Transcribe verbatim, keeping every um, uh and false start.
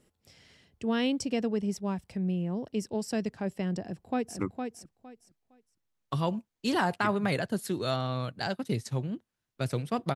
Dwayne, together with his wife Camille, is also the co-founder of Quotes of Quotes of Quotes of Quotes. Không, ý là tao với mày đã thật sự uh, đã có thể sống và sống sót bằng